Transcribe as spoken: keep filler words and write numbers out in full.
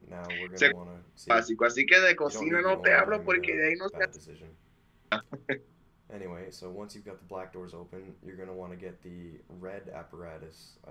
Now we're gonna wanna see. Básico. Así que de cocina no te hablo porque de ahí no te. Decision. Anyway, so once you've got the black doors open, you're gonna want to get the red apparatus